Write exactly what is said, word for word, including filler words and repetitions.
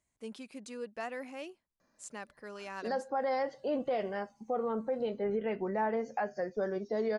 Think you could do it better, hey? Snapped Curly Adams. Las paredes internas forman pendientes irregulares hasta el suelo interior